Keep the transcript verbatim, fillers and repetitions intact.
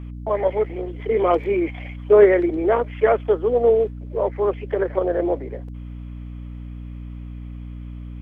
Am avut în prima zi doi eliminați și astăzi unul au folosit telefoanele mobile.